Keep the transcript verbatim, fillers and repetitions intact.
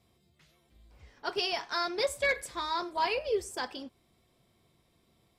Okay, um, Mister Tom, why are you sucking?